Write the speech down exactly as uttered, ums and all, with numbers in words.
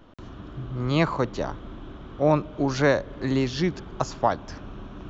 нехотя он уже лежит асфальт